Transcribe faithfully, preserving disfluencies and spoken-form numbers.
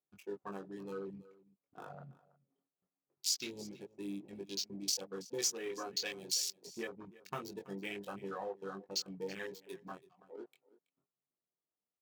sure if when I reload, uh, Steam, if the images can be separate. Basically, what I'm saying is, if you have tons of different games on here, all of their own custom banners, it might not work.